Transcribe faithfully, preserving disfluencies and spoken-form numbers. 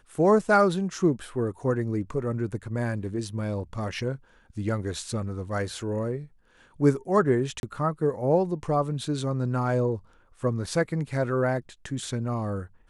Four thousand troops were accordingly put under the command of Ismail Pasha, the youngest son of the viceroy, with orders to conquer all the provinces on the Nile from the Second Cataract to Sennar